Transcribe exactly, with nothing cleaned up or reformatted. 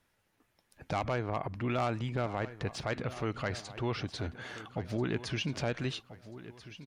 Dabei war Abdullah ligaweit der zweiterfolgreichste Torschütze, obwohl er zwischenzeitlich